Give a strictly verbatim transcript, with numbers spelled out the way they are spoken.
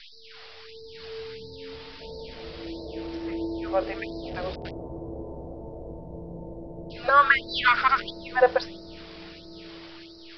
No me digas, ahora sí me la perseguí.